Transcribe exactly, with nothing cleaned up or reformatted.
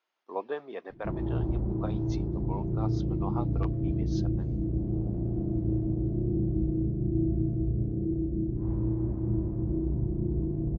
Plodem je nepravidelně pukající tobolka s mnoha drobnými semeny.